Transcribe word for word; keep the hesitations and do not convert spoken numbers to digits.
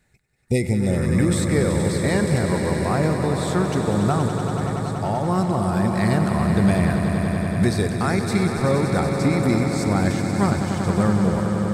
They can learn new skills and have a reliable, searchable knowledge base, all online and on demand. Visit itpro dot t v slash crunch to learn more.